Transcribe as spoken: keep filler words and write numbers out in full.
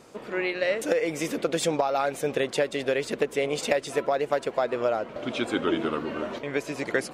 lucrurile. Să există totuși un balans între ceea ce își doresc cetățenii și ceea ce se poate face cu adevărat. Tu ce ți-ai dorit de la guvern? Investiții crescute.